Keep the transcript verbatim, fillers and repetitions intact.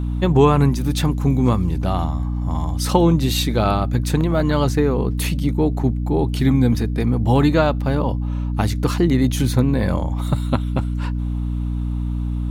뭐 하는지도 참 궁금합니다. 어, 서은지 씨가 백천님 안녕하세요. 튀기고 굽고 기름 냄새 때문에 머리가 아파요. 아직도 할 일이 줄 섰네요.